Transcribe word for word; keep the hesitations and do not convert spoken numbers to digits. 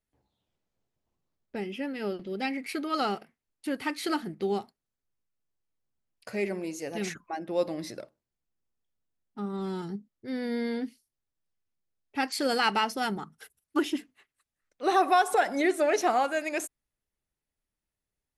本身没有毒，但是吃多了，就是他吃了很多，可以这么理解，他对吗？吃蛮多东西的。嗯嗯，他吃了腊八蒜吗？不是，腊八蒜，你是怎么想到在那个